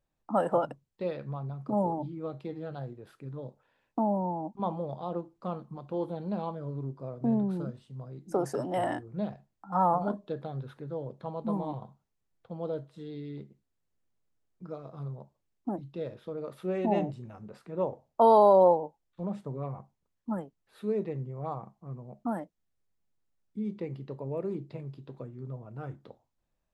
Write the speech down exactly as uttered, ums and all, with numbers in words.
あっはいはい。て、まあなんかこううん。言い訳じゃないですけど、うん。まあもう歩かん、まあ、当然ね、雨が降るから面倒くうん。さいし、まあいそうですよいかといね。うね、思はってたんですけど、たまい。うん。たま友達があのはい。いて、それがスウェーデンうん。人なんですけど、おー。その人がはい。スウェーデンにはあのはい。いい天気とか悪い天気とかいうのがないと。